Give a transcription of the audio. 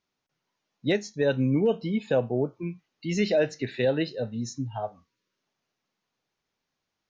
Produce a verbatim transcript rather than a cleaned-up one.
Jetzt werden nur die verboten, die sich als gefährlich erwiesen haben.